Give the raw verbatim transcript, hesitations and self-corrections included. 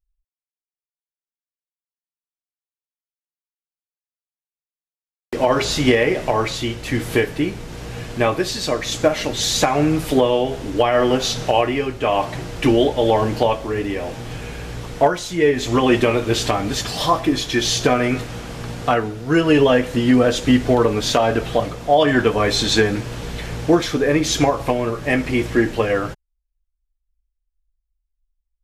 R C A R C two fifty. Now this is our special SoundFlow wireless audio dock dual alarm clock radio. R C A has really done it this time. This clock is just stunning. I really like the U S B port on the side to plug all your devices in. Works with any smartphone or M P three player.